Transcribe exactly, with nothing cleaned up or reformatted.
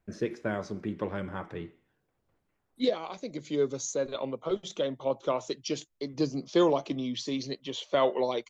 six thousand people home happy. Yeah, I think a few of us said it on the post-game podcast. It just it doesn't feel like a new season. It just felt like